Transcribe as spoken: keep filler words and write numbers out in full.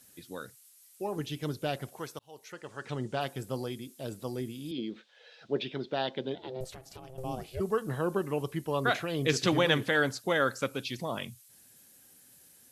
he's worth. Or when she comes back, of course, the whole trick of her coming back as the lady, as the Lady Eve, when she comes back and then and then starts telling them all, Hubert and Herbert and all the people on right. the train, is to win him fair and square, except that she's lying.